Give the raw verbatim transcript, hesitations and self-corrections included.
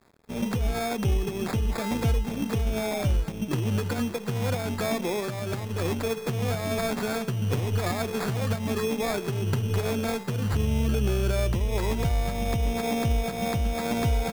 बोलो शिव शंकर की जय। नीलकंठ तेरा का बोरा लंबे के आवाज, एक हाथ से डमरू बाजे, दिखे न त्रिशूल मेरा भोला।